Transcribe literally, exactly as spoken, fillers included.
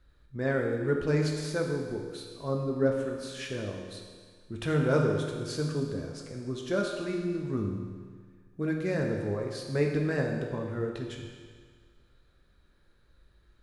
Marion replaced several books on the reference shelves, returned others to the central desk, and was just leaving the room when again a voice made demand upon her attention.